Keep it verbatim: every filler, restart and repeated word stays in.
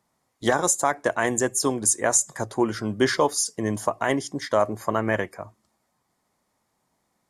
Jahrestag der Einsetzung des ersten katholischen Bischofs in den Vereinigten Staaten von Amerika.